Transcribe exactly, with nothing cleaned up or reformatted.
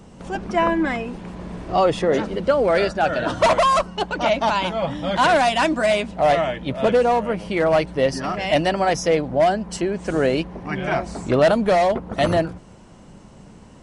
Flip down my... Oh, sure. Don't worry, it's not going to... Okay, fine. Oh, okay. All right, I'm brave. All right, All right you put right. it over here like this, yeah. okay. and then when I say one, two, three, like yeah. this. You let them go, and then...